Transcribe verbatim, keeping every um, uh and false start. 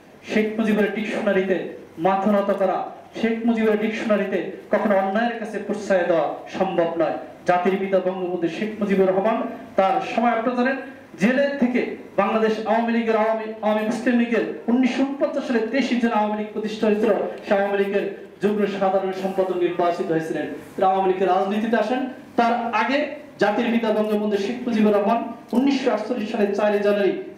শেখ মুজিবের ডিকশনারিতে মাথা নত করা, শেখ মুজিবের ডিকশনারিতে কখনো অন্যায়ের কাছে প্রশ্রয় দেওয়া সম্ভব নয়। জাতির পিতা বঙ্গবন্ধু শেখ মুজিবুর রহমান তার সময় আপনারা জানেন জেলের থেকে বাংলাদেশ আওয়ামী লীগের আওয়ামী আওয়ামী মুসলিম লীগের উনিশশো উনপঞ্চাশ সালে তেইশ জন আওয়ামী লীগ প্রতিষ্ঠা হয়েছিল। সে আওয়ামী লীগের যুগ্ম সাধারণ সম্পাদক নির্বাচিত হয়েছিলেন। আওয়ামী লীগের রাজনীতিতে আসেন তার আগে জাতির পিতা বঙ্গবন্ধু শেখ মুজিবুর রহমান উনিশশো আটচল্লিশ সালের চারই জানুয়ারি